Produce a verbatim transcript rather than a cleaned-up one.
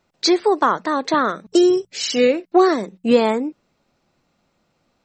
支付宝到账一十万元。